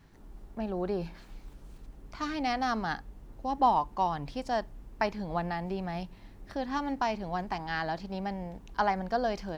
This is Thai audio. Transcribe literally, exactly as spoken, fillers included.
ไม่รู้ดิถ้าให้แนะนำอะว่าบอกก่อนที่จะไปถึงวันนั้นดีไหมคือถ้ามันไปถึงวันแต่งงานแล้วทีนี้มันอะไรมันก็เลยเถิด